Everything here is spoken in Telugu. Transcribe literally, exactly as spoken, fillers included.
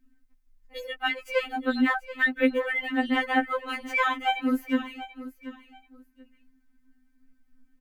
పెట్టుబడుల వల్ల నాకు మంచి ఆదాయం వస్తుంది.